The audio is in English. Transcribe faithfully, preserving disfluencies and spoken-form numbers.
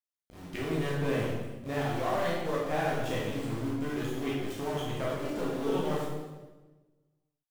doing their thing. Now, we are in for a pattern change as we move through this week. The storms become just a little more